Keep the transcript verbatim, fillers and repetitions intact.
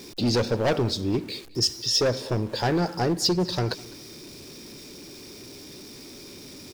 Dieser Verbreitungsweg ist bisher von keiner einzigen Krankheit